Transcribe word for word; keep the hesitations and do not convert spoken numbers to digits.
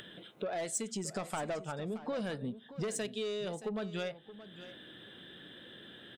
तो ऐसी चीज का फायदा उठाने में कोई हर्ज नहीं। जैसा कि हुकूमत जो है